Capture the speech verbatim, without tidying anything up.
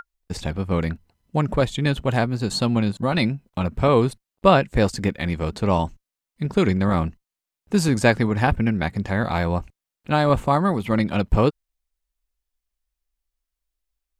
this type of voting. One question is what happens if someone is running unopposed but fails to get any votes at all, including their own. This is exactly what happened in McIntyre, Iowa. An Iowa farmer was running unopposed